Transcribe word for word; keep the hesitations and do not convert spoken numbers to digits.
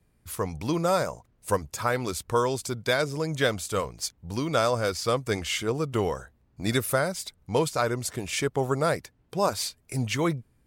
From Blue Nile. From timeless pearls to dazzling gemstones, Blue Nile has something she'll adore. Need it fast? Most items can ship overnight. Plus, enjoy